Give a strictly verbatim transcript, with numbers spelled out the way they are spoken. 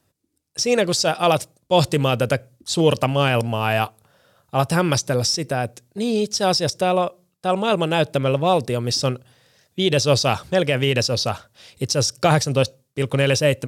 siinä kun sä alat pohtimaan tätä suurta maailmaa ja alat hämmästellä sitä, että niin itse asiassa täällä on täällä maailman näyttämällä valtio, missä on viidesosa, melkein viidesosa, itse asiassa kahdeksantoista pilkku neljäkymmentäseitsemän